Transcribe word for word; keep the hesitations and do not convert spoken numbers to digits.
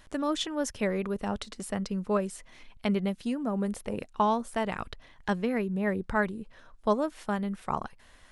The motion was carried without a dissenting voice, and in a few moments they all set out, a very merry party, full of fun and frolic.